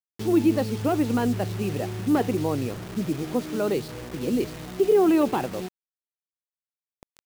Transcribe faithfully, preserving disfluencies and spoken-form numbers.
Mullidas y suaves mantas fibra, matrimonio, dibujos flores, pieles, tigre o leopardo.